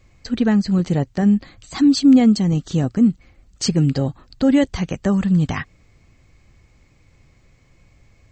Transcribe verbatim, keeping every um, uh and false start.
소리방송을 들었던 삼십 년 전의 기억은 지금도 또렷하게 떠오릅니다.